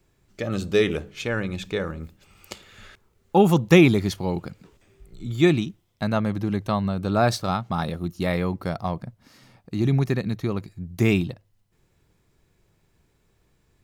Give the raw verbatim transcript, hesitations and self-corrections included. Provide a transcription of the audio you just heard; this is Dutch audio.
Kennis delen. Sharing is caring. Over delen gesproken. Jullie, en daarmee bedoel ik dan uh, de luisteraar, maar ja goed, jij ook, uh, Auke. Jullie moeten dit natuurlijk delen.